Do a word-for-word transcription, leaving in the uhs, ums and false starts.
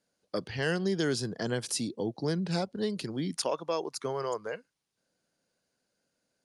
Apparently, there's an N-F-T Oakland happening. Can we talk about what's going on there?